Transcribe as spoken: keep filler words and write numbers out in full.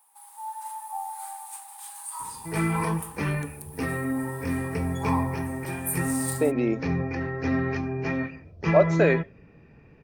Entendi. Pode ser.